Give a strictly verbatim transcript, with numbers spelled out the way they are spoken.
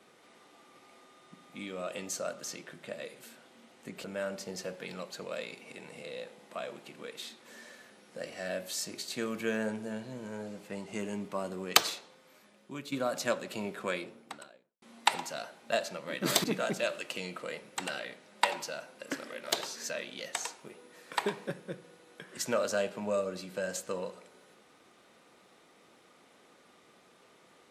You are inside the secret cave. The mountains have been locked away in here by a wicked witch. They have six children, they've been hidden by the witch. Would you like to help the king and queen? No. Enter. That's not very nice. Would you like to help the king and queen? No. Enter. That's not very nice. So yes. We... It's not as open world as you first thought.